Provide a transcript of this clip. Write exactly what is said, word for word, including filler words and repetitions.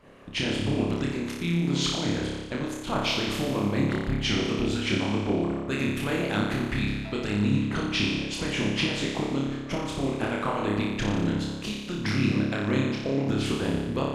chessboard, but they can feel the squares, and with touch they form a mental picture of the position on the board. They can play and compete, but they need coaching, special chess equipment, transport and accommodating tournaments. Keep the dream and arrange all this for them, but